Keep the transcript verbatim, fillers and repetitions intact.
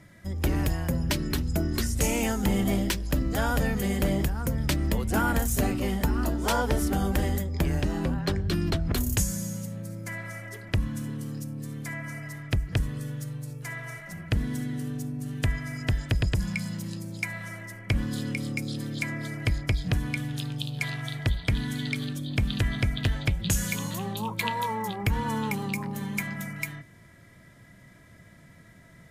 Yeah. Stay a minute, another minute. Hold on a second, I love this moment. Yeah.